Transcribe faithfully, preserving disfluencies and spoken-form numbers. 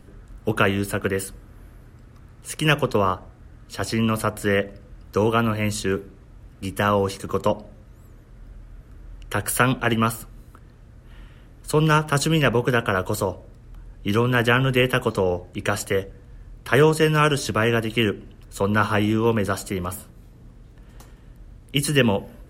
岡優作です。好きなことは写真の撮影、動画の編集、ギターを弾くこと、たくさんあります。そんな多趣味な僕だからこそ、いろんなジャンルで得たことを活かして多様性のある芝居ができる、そんな俳優を目指しています。いつでも